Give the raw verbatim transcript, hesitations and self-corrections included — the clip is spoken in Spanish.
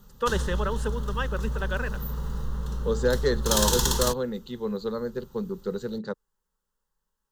Y se demora un segundo más y perdiste la carrera. O sea que el trabajo es un trabajo en equipo, no solamente el conductor es el encargado.